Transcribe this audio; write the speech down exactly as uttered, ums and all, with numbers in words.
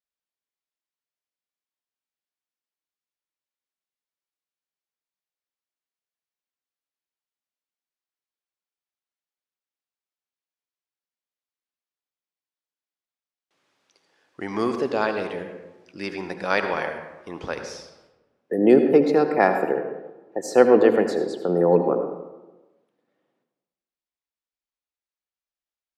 Remove the dilator, leaving the guide wire in place. The new pigtail catheter has several differences from the old one.